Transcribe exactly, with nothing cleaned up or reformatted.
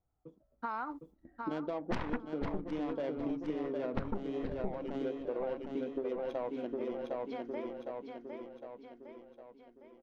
हाँ मैं तो आपको सजेस्ट करूंगा कि आप एफडी से ज्यादा पॉलिसी इन्वेस्ट करो। एफडी कोई अच्छा ऑप्शन नहीं है। जैसे जैसे जैसे